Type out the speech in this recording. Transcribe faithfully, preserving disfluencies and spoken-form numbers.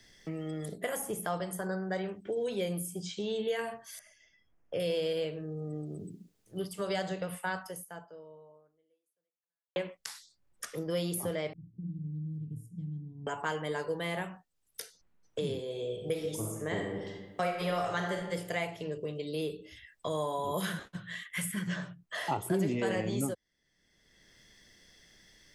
Mm, però sì, stavo pensando ad andare in Puglia, in Sicilia e mm, l'ultimo viaggio che ho fatto è stato nelle isole Canarie, in due Ah, isole minori che si chiamano La Palma e La Gomera, mm, e bellissime. ok. Poi io amante del trekking, quindi lì ho... è stato, è Ah, stato il quindi eh, paradiso. no-